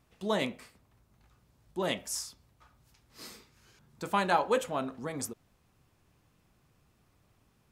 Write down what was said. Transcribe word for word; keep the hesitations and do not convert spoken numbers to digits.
blank blanks. To find out which one rings the